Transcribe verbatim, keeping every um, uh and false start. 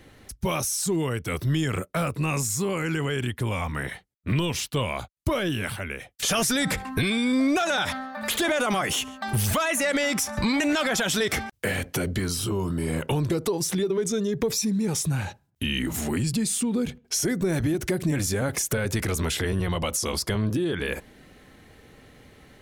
Спасу этот мир от назойливой рекламы. Ну что, поехали! Шашлык надо! К тебе домой! В Азиамикс много шашлык! Это безумие. Он готов следовать за ней повсеместно. И вы здесь, сударь? Сытный обед как нельзя кстати к размышлениям об отцовском деле.